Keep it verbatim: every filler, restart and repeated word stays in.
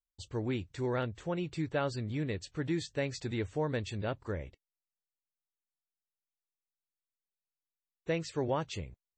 per week to around twenty-two thousand units produced thanks to the aforementioned upgrade. Thanks for watching.